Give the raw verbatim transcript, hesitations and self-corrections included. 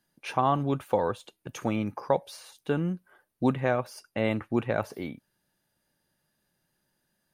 Charnwood Forest between Cropston Woodhouse and Woodhouse E.